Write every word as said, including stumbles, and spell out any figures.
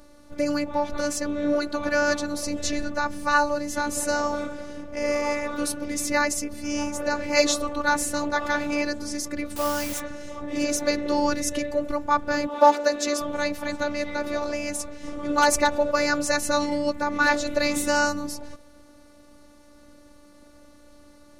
tem uma importância muito grande no sentido da valorização é, dos policiais civis, da reestruturação da carreira dos escrivães e inspetores que cumprem um papel importantíssimo para o enfrentamento da violência. E nós que acompanhamos essa luta há mais de três anos,